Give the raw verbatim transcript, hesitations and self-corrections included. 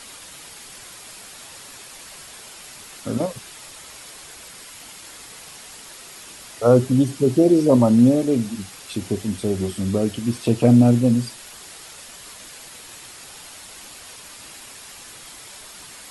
Öyle mi? Belki biz çekeriz ama niye öyle bir şirketim söylüyorsun? Belki biz çekenlerdeniz.